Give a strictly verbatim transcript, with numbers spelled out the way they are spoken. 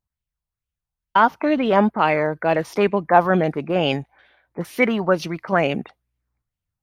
After the Empire got a stable government again, the city was reclaimed.